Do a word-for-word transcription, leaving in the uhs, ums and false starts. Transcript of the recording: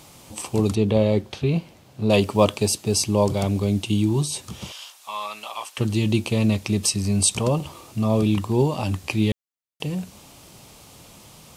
for the directory like workspace log I am going to use. And after J D K and Eclipse is installed, now we'll go and create a